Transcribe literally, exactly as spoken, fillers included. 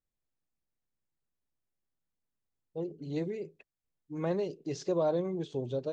भाई ये भी मैंने इसके बारे में भी सोचा था